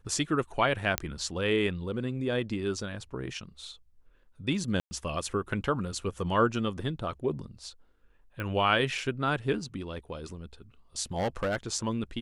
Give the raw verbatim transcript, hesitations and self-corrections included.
The secret of quiet happiness lay in limiting the ideas and aspirations. These men's thoughts were conterminous with the margin of the Hintock woodlands, and why should not his be likewise limited? A small practice among the people